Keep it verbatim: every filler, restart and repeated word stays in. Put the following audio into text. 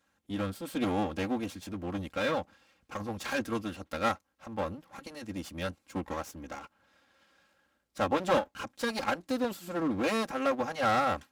이런 수수료 내고 계실지도 모르니까요. 방송 잘 들어두셨다가 한번 확인해 드리시면 좋을 것 같습니다. 자, 먼저 갑자기 안 떼던 수수료를 왜 달라고 하냐.